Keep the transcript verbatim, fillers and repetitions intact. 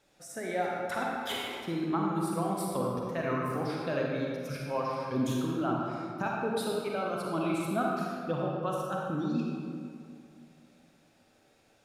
Säga tack till Magnus Ranstorp, terrorforskare vid Försvarshögskolan. Tack också till alla som har lyssnat. Jag hoppas att ni